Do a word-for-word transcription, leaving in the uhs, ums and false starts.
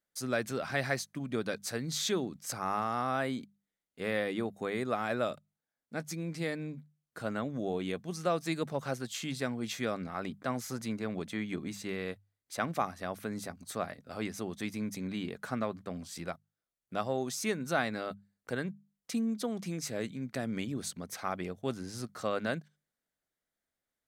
是来自 Hi Hi Studio 的陈秀才，耶，又回来了。那今天可能我也不知道这个 podcast 的去向会去到哪里，但是今天我就有一些想法想要分享出来，然后也是我最近经历也看到的东西啦。然后现在呢，可能听众听起来应该没有什么差别，或者是可能